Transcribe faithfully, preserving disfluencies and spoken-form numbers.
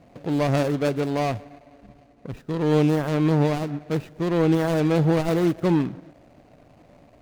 اتقوا الله عباد الله واشكروا نعمه واشكروا نعمه عليكم